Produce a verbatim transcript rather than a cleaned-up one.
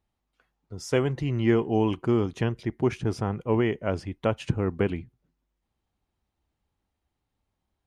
The seventeen-year-old girl gently pushed his hand away as he touched her belly.